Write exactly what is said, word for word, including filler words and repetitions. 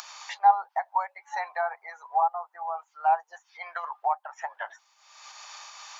National Aquatic Centre is one of the world's largest indoor water centres.